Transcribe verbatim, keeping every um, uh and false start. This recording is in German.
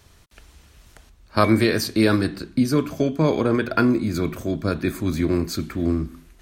Haben wir es eher mit isotroper oder mit anisotroper Diffusion zu tun?